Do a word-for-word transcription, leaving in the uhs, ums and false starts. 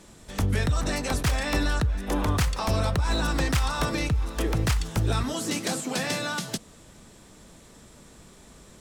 Ven, no tengas pena, ahora báilame, mami, la música suena.